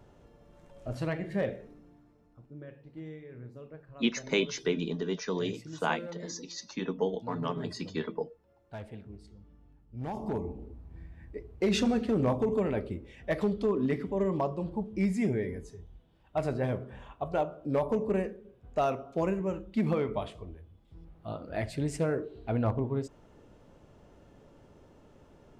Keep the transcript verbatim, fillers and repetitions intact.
Each page may be individually flagged as executable or non-executable. নকল এই সময় কেউ নকল করে নাকি? এখন তো লেখাপড়ার মাধ্যম খুব ইজি হয়ে গেছে। আচ্ছা যাই হোক, আপনি নকল করে তার পরের বার কিভাবে পাস করলেন? অ্যাকচুয়ালি স্যার আমি নকল করে